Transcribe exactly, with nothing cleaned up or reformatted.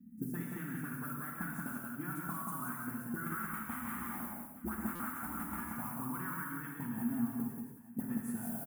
The safety and return for that kind of stuff. U S console access through whatever you implement, if it's uh,